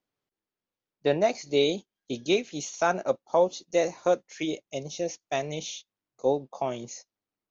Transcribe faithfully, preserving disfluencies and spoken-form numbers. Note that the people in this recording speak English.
The next day, he gave his son a pouch that held three ancient Spanish gold coins.